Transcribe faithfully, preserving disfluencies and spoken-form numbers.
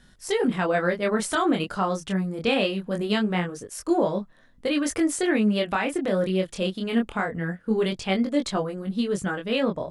Soon, however, there were so many calls during the day when the young man was at school that he was considering the advisability of taking in a partner who would attend to the towing when he was not available.